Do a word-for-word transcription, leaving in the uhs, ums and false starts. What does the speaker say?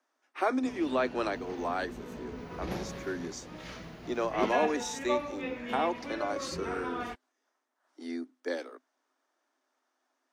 How many of you like when I go live with you? I'm just curious. You know, I'm always thinking, how can I serve you better?